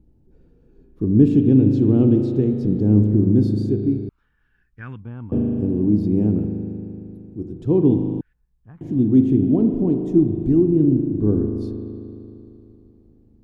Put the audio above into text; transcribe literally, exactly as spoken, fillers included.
From Michigan and surrounding states and down through Mississippi, Alabama, and Louisiana, with the total actually reaching one point two billion birds.